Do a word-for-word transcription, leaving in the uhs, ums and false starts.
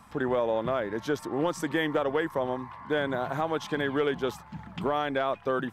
pretty well all night. It's just once the game got away from them, then uh, how much can they really just grind out thirty,